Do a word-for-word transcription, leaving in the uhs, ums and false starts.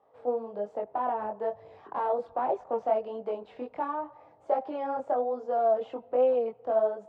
funda, separada. Ah, os pais conseguem identificar se a criança usa chupetas,